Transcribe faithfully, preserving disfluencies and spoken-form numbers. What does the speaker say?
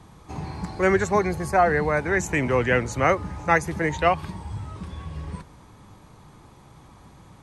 Well, then we just walked into this area where there is themed audio and smoke, nicely finished off.